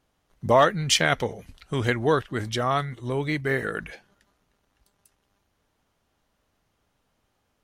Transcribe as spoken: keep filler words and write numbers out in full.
Barton Chapel, who had worked with John Logie Baird.